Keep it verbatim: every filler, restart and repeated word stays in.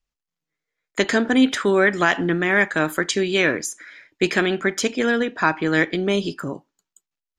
The company toured Latin America for two years, becoming particularly popular in Mexico.